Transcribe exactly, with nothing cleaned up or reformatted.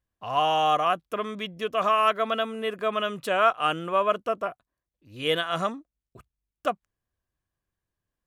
आरात्रं विद्युतः आगमनं निर्गमनं च अन्ववर्तत, येन अहम् उत्तप्तः अभवम्।